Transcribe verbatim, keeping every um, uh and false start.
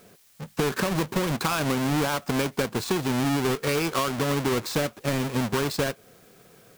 there comes a point in time when you have to make that decision. You either, A, are going to accept and embrace that